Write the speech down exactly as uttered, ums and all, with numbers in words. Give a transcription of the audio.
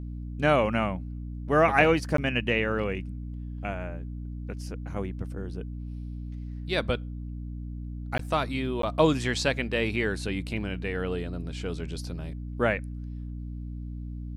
No, no. We're okay. I always come in a day early. Uh, that's how he prefers it. Yeah, but I thought you... Uh, oh, this is your second day here, so you came in a day early, and then the shows are just tonight. Right.